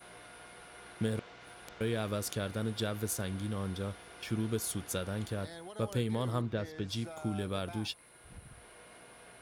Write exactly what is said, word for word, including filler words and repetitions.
مهرای عوض کردن جو سنگین آنجا شروع به سوت زدن کرد و پیمان هم دست به جیب کوله بردوش